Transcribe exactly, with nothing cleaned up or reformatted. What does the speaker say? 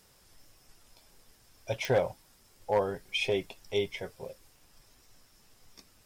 A trill, or shake A triplet.